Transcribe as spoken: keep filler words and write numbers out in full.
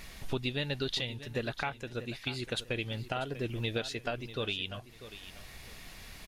Dopo divenne docente della cattedra di fisica sperimentale dell'Università di Torino.